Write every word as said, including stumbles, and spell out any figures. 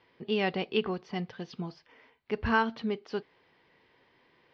eher der Egozentrismus, gepaart mit so